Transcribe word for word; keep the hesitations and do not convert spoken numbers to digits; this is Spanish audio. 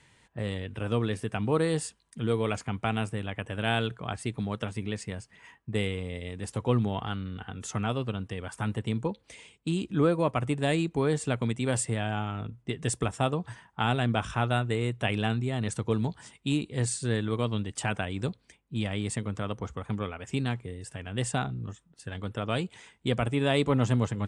eh, redobles de tambores, luego las campanas de la catedral, así como otras iglesias de, de Estocolmo han, han sonado durante bastante tiempo, y luego a partir de ahí pues la comitiva se ha de desplazado a la embajada de Tailandia en Estocolmo, y es eh, luego donde Chad ha ido. Y ahí se ha encontrado, pues, por ejemplo, la vecina, que es tailandesa, nos, se la ha encontrado ahí. Y a partir de ahí, pues, nos hemos encontrado